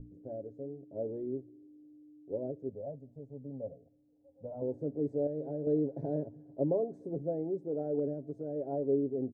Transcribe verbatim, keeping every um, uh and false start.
Patterson, I leave. Well, actually, the adjectives would be many. But I will simply say I leave, I, amongst the things that I would have to say, I leave in